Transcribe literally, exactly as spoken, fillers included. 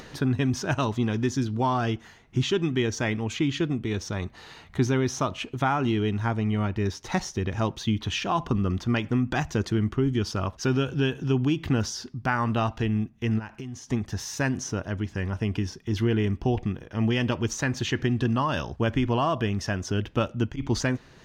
himself, you know, this is why he shouldn't be a saint or she shouldn't be a saint, because there is such value in having your ideas tested. It helps you to sharpen them, to make them better, to improve yourself. So the the, the weakness bound up in, in that instinct to censor everything, I think, is, is really important. And we end up with censorship in denial, where people are being censored, but the people censored